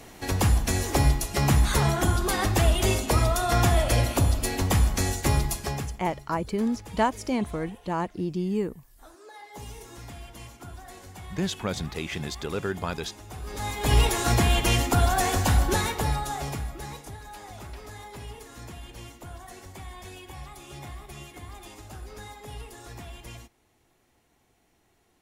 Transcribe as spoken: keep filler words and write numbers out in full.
At i tunes dot stanford dot e d u. This presentation is delivered by the